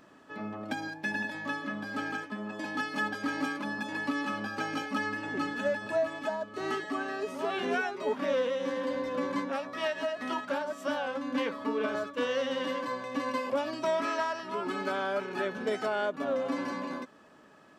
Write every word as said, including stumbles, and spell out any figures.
Recuérdate pues, oiga mujer, al pie de tu casa me juraste, cuando la luna reflejaba